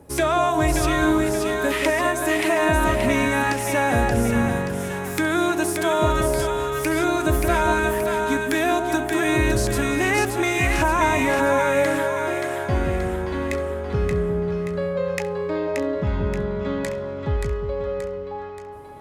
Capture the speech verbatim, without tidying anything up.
So it's you, the hands that held me as I bleed through the storms, through the fire. You built the bridge to lift me higher.